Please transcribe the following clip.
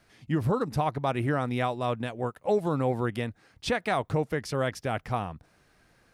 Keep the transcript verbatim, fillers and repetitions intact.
You've heard him talk about it here on the Out Loud Network over and over again. Check out Cofix R X dot com.